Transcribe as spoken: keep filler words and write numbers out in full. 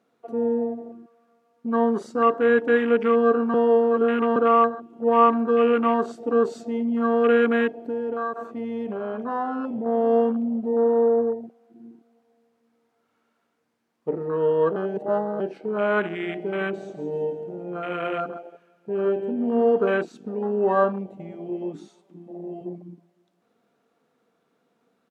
Non sapete il giorno, né l'ora, quando il nostro Signore metterà fine al mondo. Rode ai cieli e super, et nubes fluantius tum.